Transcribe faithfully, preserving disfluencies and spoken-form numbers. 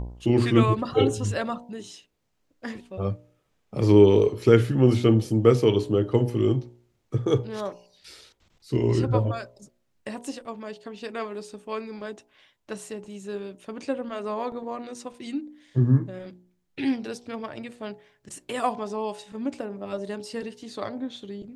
So schlimm Genau, ist mach es alles, was halt. er macht, nicht. Einfach. Ja. Also vielleicht fühlt man sich dann ein bisschen besser oder ist mehr confident. Ja. So, Ich habe auch ja. mal, er hat sich auch mal, ich kann mich erinnern, weil du hast ja vorhin gemeint, dass ja diese Vermittlerin mal sauer geworden ist auf ihn. Mhm. Ähm, da ist mir auch mal eingefallen, dass er auch mal sauer auf die Vermittlerin war. Also die haben sich ja richtig so angeschrien.